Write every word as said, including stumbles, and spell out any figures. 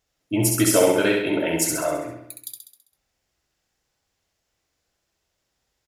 insbesondere im Einzelhandel.